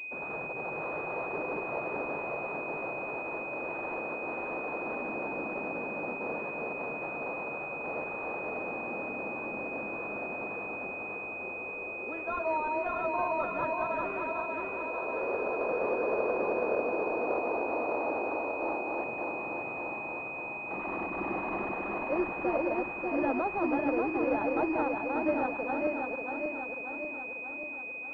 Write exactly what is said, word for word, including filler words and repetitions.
La más amada de la